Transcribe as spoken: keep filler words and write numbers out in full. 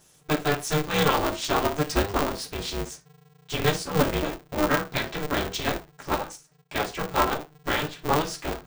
but that's simply an olive shell of the Tendrilla species. Genus Olivia, order Actinibranchia, class Gastropoda, branch Mollusca.